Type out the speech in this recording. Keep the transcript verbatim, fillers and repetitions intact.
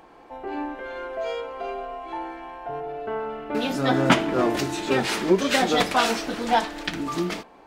Не знаю. Да, да, вот сейчас, туда сейчас бабушка туда. Угу.